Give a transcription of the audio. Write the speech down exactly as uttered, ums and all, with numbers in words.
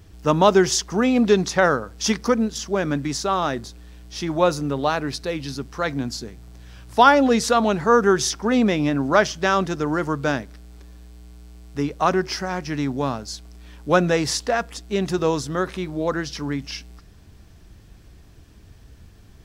The mother screamed in terror. She couldn't swim, and besides, she was in the latter stages of pregnancy. Finally, someone heard her screaming and rushed down to the riverbank. The utter tragedy was, when they stepped into those murky waters to reach